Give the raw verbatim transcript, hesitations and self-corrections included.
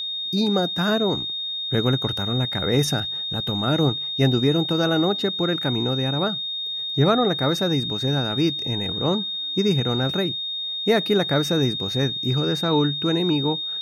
y mataron. Luego le cortaron la cabeza, la tomaron y anduvieron toda la noche por el camino de Arabá. Llevaron la cabeza de Isboset a David en Hebrón y dijeron al rey: He aquí la cabeza de Isboset, hijo de Saúl, tu enemigo,